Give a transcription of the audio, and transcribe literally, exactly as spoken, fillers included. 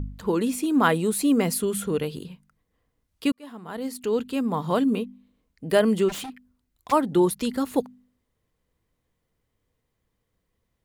थोड़ी सी मायूसी महसूस हो रही है क्योंकि हमारे स्टोर के माहौल में गर्मजोशी और दोस्ती का फुक